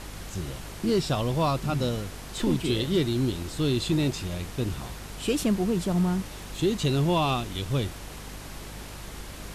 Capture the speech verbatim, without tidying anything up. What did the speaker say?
是的，越小的话，它的触觉越灵敏，所以训练起来更好。学前不会教吗？学前的话也会。